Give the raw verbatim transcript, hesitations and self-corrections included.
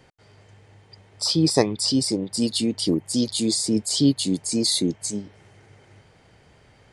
雌性黐線蜘蛛條蜘蛛絲黐住枝樹枝